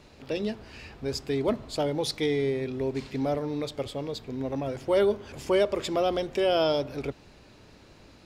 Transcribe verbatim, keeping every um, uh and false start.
Este, y bueno, sabemos que lo victimaron unas personas con un arma de fuego. Fue aproximadamente a, el